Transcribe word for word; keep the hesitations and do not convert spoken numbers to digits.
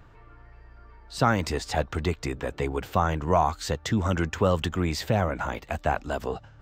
Scientists had predicted that they would find rocks at two hundred twelve degrees Fahrenheit at that level,